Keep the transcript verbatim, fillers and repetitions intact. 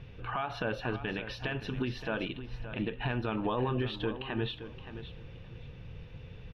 The process has been extensively studied and depends on well-understood chemistry.